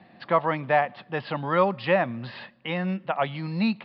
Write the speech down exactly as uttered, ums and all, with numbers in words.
discovering that there's some real gems in that are unique